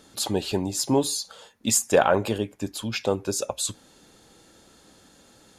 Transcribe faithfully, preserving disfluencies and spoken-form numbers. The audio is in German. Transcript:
Mechanismus ist der angeregte Zustand des Absurdum.